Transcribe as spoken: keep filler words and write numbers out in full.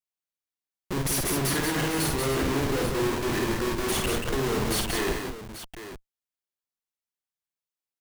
Its incidents were incorporated into the structure of the state.